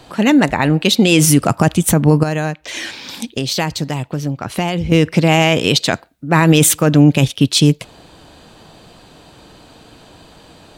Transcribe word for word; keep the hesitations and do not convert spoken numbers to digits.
Ha nem megállunk, és nézzük a katicabogarat, és rácsodálkozunk a felhőkre, és csak bámészkodunk egy kicsit.